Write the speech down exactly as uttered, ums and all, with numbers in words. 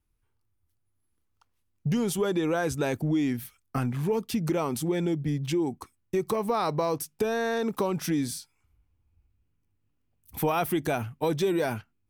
Dunes wey dey rise like wave and rocky grounds wey no be joke, e cover about ten countries for Africa, Algeria